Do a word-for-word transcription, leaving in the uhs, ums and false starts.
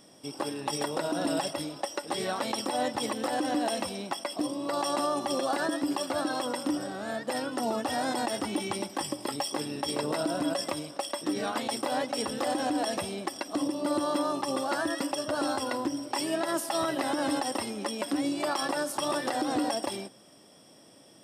في كل وادي لعباد الله الله أكبر هذا المنادي في كل وادي لعباد الله الله أكبر إلى صلاتي حي على صلاتي.